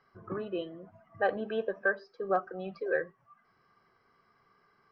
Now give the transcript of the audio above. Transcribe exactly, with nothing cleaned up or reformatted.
Greetings. Let me be the first to welcome you to Earth.